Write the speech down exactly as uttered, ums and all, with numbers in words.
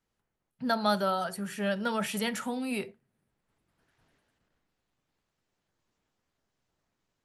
那么的，就是那么时间充裕。